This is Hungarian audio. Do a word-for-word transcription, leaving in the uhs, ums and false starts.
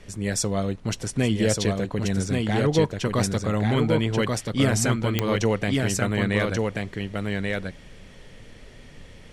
Szóval, hogy most ezt ne így értsétek, hogy én ezen károgok, csak azt akarom mondani, hogy ilyen szempontból a Jordan könyvben nagyon érdekes.